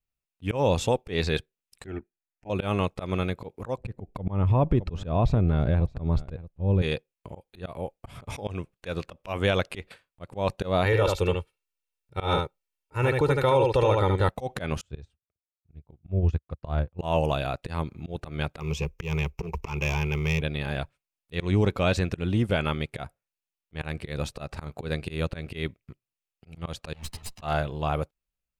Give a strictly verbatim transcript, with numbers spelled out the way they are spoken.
Joo, sopii siis. Kyllä Poliano tämmönen niinku rokkikukkomainen habitus ja asenne ehdottomasti oli ja on tietyllä tapaa vieläkin, vaikka vauhti on vähän hidastunut. Ää, hän ei kuitenkaan ollut todellakaan mikään kokenut siis niinku muusikko tai laulaja, että ihan muutamia tämmöisiä pieniä punk-bändejä ennen Maideniä ja ei ollut juurikaan esiintynyt livenä, mikä mielenkiintoista, että hän kuitenkin jotenkin noista just tai Live